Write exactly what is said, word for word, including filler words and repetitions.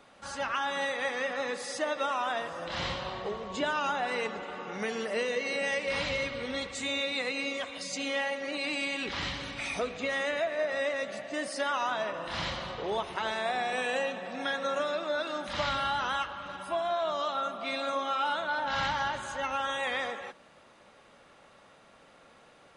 سعى السبعة وجعل من ابنك حسين الحجاج تسعة وحق من رفع فوق الواسعة